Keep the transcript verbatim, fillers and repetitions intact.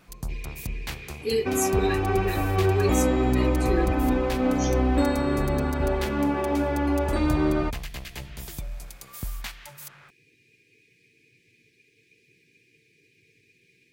It's what you have always meant to accomplish.